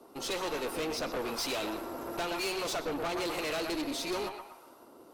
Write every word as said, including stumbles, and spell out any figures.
Consejo de Defensa Provincial. También nos acompaña el general de división